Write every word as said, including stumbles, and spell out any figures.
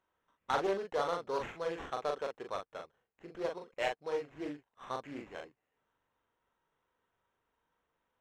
আগে আমি টানা দশ মাইল সাঁতার কাটতে পারতাম, কিন্তু এখন এক মাইল গিয়ে হাঁপিয়ে যাই।